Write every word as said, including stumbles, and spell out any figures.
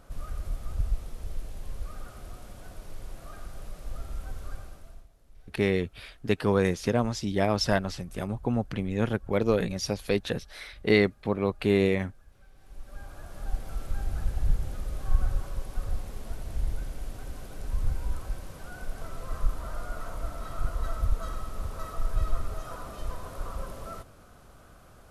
que, de que obedeciéramos y ya, o sea, nos sentíamos como oprimidos, recuerdo, en esas fechas, eh, por lo que...